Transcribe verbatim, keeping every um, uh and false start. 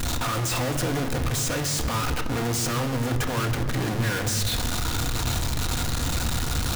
Hans halted at the precise spot where the sound of the torrent appeared nearest.